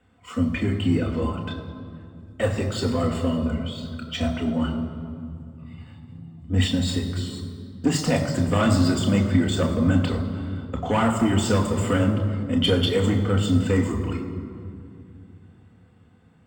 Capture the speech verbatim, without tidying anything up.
From Pirkei Avot, Ethics of Our Fathers, Chapter one, Mishnah six. This text advises us make for yourself a mentor, acquire for yourself a friend, and judge every person favorably.